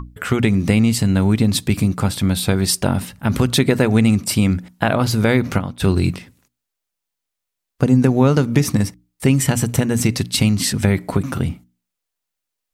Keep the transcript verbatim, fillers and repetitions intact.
recruiting Danish and Norwegian-speaking customer service staff and put together a winning team that I was very proud to lead. But in the world of business, things has a tendency to change very quickly.